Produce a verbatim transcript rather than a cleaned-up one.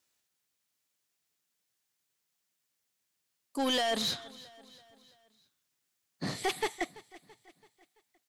cooler